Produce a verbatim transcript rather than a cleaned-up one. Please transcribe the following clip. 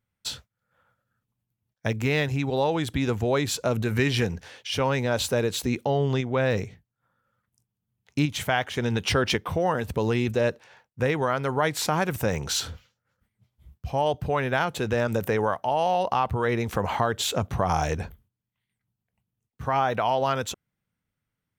Again, he will always be the voice of division, showing us that it's the only way. Each faction in the church at Corinth believed that they were on the right side of things. Paul pointed out to them that they were all operating from hearts of pride. Pride all on its